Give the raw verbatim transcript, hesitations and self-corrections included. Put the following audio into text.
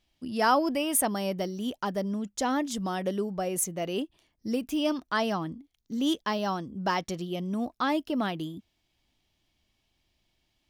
ಯಾವುದೇ ಸಮಯದಲ್ಲಿ ಅದನ್ನು ಚಾರ್ಜ್ ಮಾಡಲು ಬಯಸಿದರೆ ಲಿಥಿಯಂ-ಅಯಾನ್ (ಲಿ-ಅಯಾನ್) ಬ್ಯಾಟರಿಯನ್ನು ಆಯ್ಕೆಮಾಡಿ.